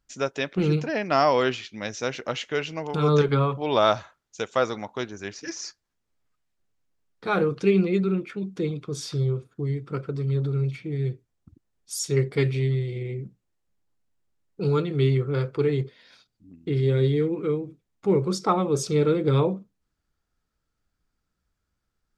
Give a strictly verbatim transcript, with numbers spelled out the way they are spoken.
se dá tempo de Sim. treinar hoje, mas acho, acho que hoje não vou, vou Ah, ter que legal. pular. Você faz alguma coisa de exercício? Cara, eu treinei durante um tempo, assim. Eu fui pra academia durante cerca de um ano e meio, é, por aí. Hum. E aí eu, eu, pô, eu gostava, assim, era legal.